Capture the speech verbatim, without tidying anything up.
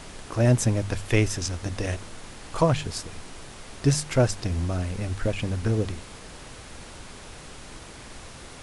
glancing at the faces of the dead, cautiously, distrusting my impressionability.